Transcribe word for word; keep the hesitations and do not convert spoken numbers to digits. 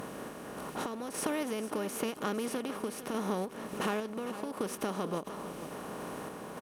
সমস্বৰে যেন কৈছে, আমি যদি সুস্থ হওঁ, ভাৰতবৰ্ষও সুস্থ হ'ব।